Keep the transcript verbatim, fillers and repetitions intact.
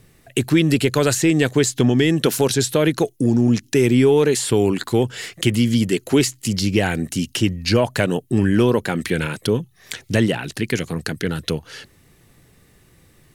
E quindi che cosa segna questo momento forse storico? Un ulteriore solco che divide questi giganti che giocano un loro campionato dagli altri che giocano un campionato